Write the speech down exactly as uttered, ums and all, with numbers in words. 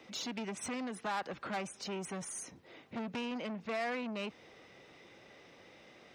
should be the same as that of Christ Jesus, who being in very nature